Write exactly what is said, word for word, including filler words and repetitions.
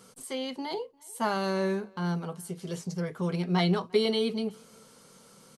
this evening. So, um, and obviously if you listen to the recording, it may not be an evening